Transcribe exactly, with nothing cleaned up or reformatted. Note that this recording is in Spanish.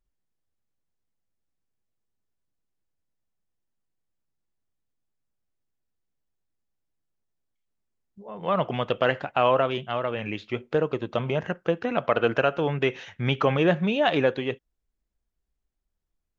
Bu- Bueno, como te parezca, ahora bien, ahora bien, Liz, yo espero que tú también respetes la parte del trato donde mi comida es mía y la tuya es